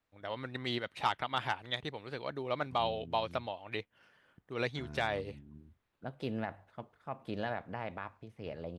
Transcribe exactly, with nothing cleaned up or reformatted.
แต่ว่ามันจะมีแบบฉากทำอาหารไงที่ผมรู้สึกว่าดูแล้วมันเบาเบาสมองดิดูแล้วหิวใจ อืมแล้วกินแบบชอบชอบกินแล้วแบบได้บัฟพิเศษอะไรอย่าง